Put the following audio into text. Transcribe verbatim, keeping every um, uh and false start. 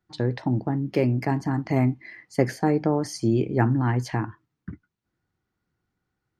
咀童軍徑間餐廳食西多士飲奶茶